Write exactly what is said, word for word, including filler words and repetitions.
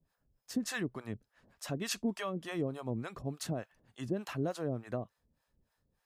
칠칠육구 님, 자기 식구 껴안기에 여념없는 검찰, 이젠 달라져야 합니다.